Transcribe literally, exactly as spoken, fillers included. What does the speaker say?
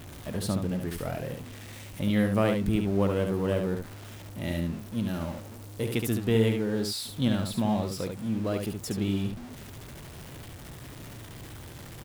or something every Friday, and you're inviting people, whatever, whatever, and, you know, it gets as big or as, you know, small as, like, you like it to be.